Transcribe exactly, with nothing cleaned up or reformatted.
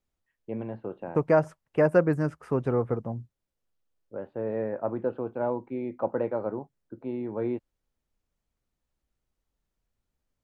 ये मैंने सोचा है। तो क्या कैसा बिजनेस सोच रहे हो फिर तुम? वैसे अभी तो सोच रहा हूँ कि कपड़े का करूँ, क्योंकि वही